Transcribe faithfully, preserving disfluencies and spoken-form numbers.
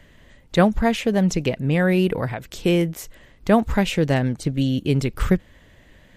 Don't pressure them to get married or have kids. Don't pressure them to be into crypto.